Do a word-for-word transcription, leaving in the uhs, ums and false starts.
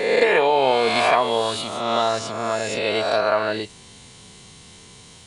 però diciamo si fuma, si fuma una sigaretta tra una lettura